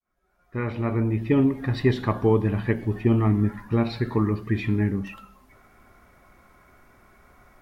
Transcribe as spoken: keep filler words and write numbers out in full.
Tras la rendición casi escapó de la ejecución al mezclarse con los prisioneros.